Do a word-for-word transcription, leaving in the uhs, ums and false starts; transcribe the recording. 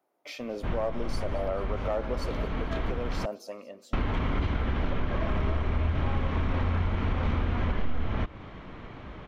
Function is broadly similar regardless of the particular sensing instrument.